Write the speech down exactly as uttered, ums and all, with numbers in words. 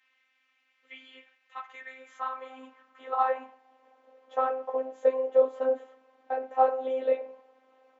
Read Takiri Sami Pillai, Chan Kun Singh Joseph, and Tan Li Ling.